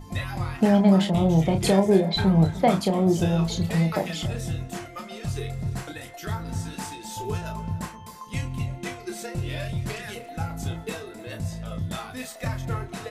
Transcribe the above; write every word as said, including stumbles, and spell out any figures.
因为那个时候你在焦虑的是你在焦虑这件事情本身。